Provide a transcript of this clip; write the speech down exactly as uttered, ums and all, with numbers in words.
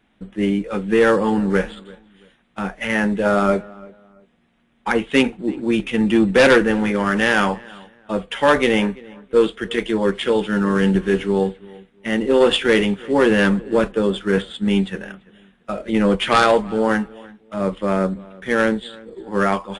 the of their own risks. Uh, and uh, I think we can do better than we are now of targeting those particular children or individuals and illustrating for them what those risks mean to them. Uh, you know, a child born of uh, parents who are alcoholics